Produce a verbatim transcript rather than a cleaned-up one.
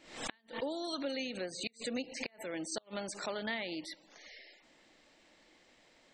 And all the believers used to meet together in Solomon's colonnade.